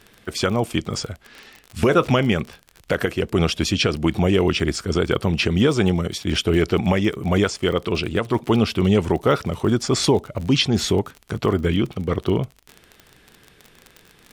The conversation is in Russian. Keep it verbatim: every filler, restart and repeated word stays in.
профессионал фитнеса. В этот момент, так как я понял, что сейчас будет моя очередь сказать о том, чем я занимаюсь, и что это моя, моя сфера тоже, я вдруг понял, что у меня в руках находится сок, обычный сок, который дают на борту